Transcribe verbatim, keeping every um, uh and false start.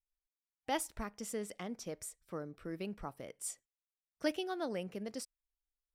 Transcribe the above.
Best practices and tips for improving profits. Clicking on the link in the description